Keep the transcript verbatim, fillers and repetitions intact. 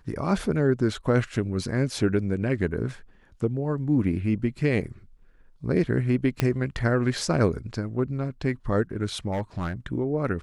The oftener this question was answered in the negative, the more moody he became. Later he became entirely silent and would not take part in a small climb to a waterfall.